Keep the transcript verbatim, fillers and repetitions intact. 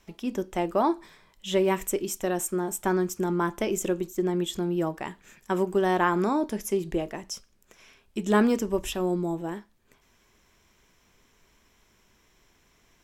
do tego, że ja chcę iść teraz na, stanąć na matę i zrobić dynamiczną jogę, a w ogóle rano to chcę iść biegać. I dla mnie to było przełomowe.